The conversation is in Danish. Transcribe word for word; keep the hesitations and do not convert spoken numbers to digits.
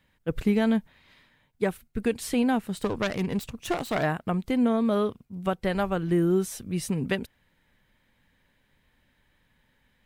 replikkerne. Jeg begyndte senere at forstå, hvad en instruktør så er. Nå, men det er noget med, hvordan og hvorledes vi sådan... Hvem